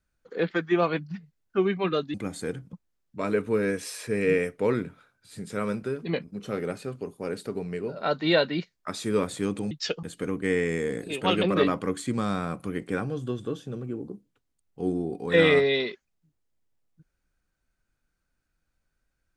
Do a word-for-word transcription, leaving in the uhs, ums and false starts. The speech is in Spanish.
Efectivamente, tú mismo lo has Un dicho. placer. Vale, pues, eh, Paul, sinceramente, Dime, muchas gracias por jugar esto conmigo. a ti, a ti, Ha sido, ha sido tú. dicho. Espero que, espero que para Igualmente. la próxima, porque quedamos dos dos si no me equivoco. O, o era. Eh,